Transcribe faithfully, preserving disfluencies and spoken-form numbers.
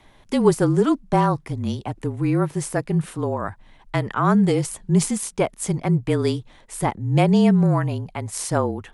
There was a little balcony at the rear of the second floor, and on this Missus Stetson and Billy sat many a morning and sewed.